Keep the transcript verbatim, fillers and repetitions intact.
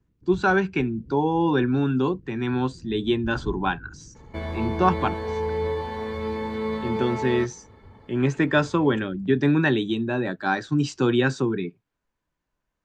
Tú sabes que en todo el mundo tenemos leyendas urbanas, en todas partes. Entonces, en este caso, bueno, yo tengo una leyenda de acá, es una historia sobre